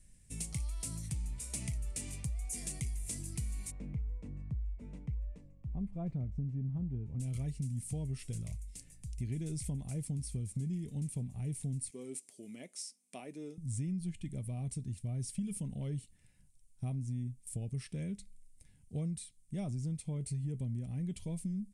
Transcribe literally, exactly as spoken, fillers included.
Am Freitag sind sie im Handel und erreichen die Vorbesteller. Die Rede ist vom iPhone zwölf Mini und vom iPhone zwölf Pro Max. Beide sehnsüchtig erwartet. Ich weiß, viele von euch haben sie vorbestellt. Und ja, sie sind heute hier bei mir eingetroffen.